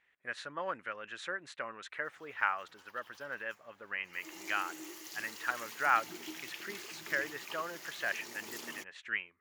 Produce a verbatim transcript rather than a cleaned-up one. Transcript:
In a Samoan village, a certain stone was carefully housed as the representative of the rain-making god, and in time of drought, his priests carried the stone in procession and dipped it in a stream.